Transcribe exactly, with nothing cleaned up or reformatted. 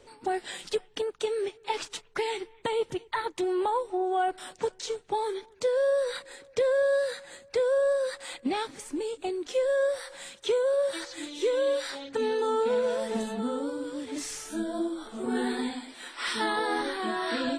work. You can give me extra credit, baby, I'll do more work. What you wanna do, do, do? Now it's me and you, you, you. The mood, the mood is so right. High.